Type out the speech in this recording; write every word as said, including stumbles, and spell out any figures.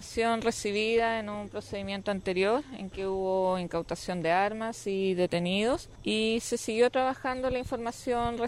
Acción recibida en un procedimiento anterior en que hubo incautación de armas y detenidos y se siguió trabajando la información